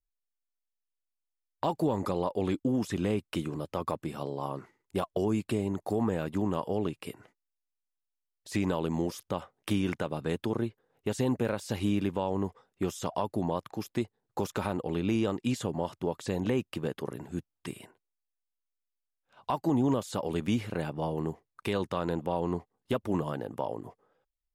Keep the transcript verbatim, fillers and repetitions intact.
Akuankalla oli uusi leikkijuna takapihallaan, ja oikein komea juna olikin. Siinä oli musta, kiiltävä veturi ja sen perässä hiilivaunu, jossa Aku matkusti, koska hän oli liian iso mahtuakseen leikkiveturin hyttiin. Akun junassa oli vihreä vaunu, keltainen vaunu ja punainen vaunu.